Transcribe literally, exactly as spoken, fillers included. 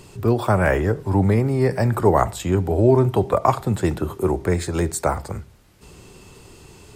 Bulgarije, Roemenië en Kroatië behoren tot de achtentwintig Europese lidstaten.